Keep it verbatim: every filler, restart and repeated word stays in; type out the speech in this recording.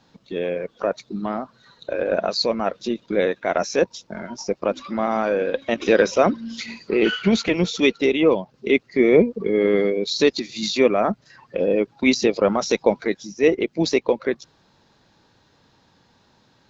qui est pratiquement euh, à son article quarante-sept. Hein, c'est pratiquement euh, intéressant. Et tout ce que nous souhaiterions est que euh, cette vision-là euh, puisse vraiment se concrétiser. Et pour se concrétiser,